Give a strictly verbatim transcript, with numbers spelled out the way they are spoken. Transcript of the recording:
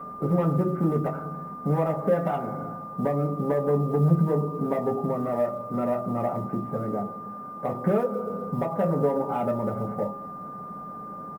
Ousmane dëkk lu tax ñu war a seetaan ba ba ba ba musiba mbaa ba ku ma nar a nar a nar a am fii Sénégal parce que bakkanu doomu aadama dafa fort